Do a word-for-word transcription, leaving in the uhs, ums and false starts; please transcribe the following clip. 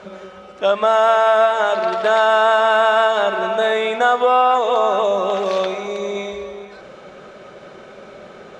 کمر در نینوایی